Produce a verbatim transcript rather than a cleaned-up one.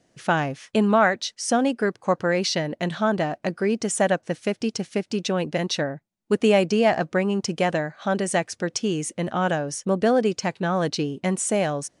five. In March, Sony Group Corporation and Honda agreed to set up the fifty to fifty joint venture, with the idea of bringing together Honda's expertise in autos, mobility technology, and sales,